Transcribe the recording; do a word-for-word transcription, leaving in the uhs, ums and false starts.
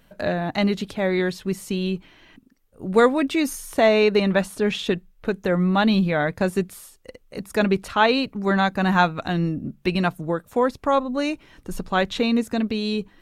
uh, energy carriers we see. Where would you say the investors should put their money here? Because it's it's going to be tight. We're not going to have a big enough workforce probably. The supply chain is going to be